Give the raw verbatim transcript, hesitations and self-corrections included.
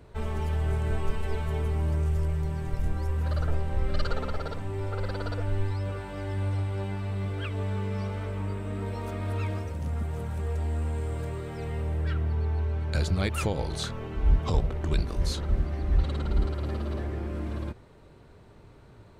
As night falls, hope dwindles.